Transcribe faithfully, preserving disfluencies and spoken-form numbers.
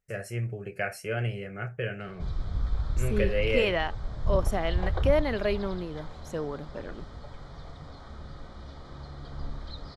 sea, así en publicaciones y demás, pero no, nunca Sí, llegué. queda. O sea, en- queda en el Reino Unido, seguro, pero no.